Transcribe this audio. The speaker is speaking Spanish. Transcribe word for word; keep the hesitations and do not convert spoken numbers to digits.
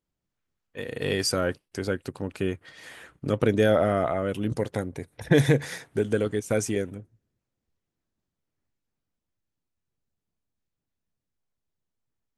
Eh, Exacto, exacto, como que uno aprende a, a- a ver lo importante de, de lo que está haciendo.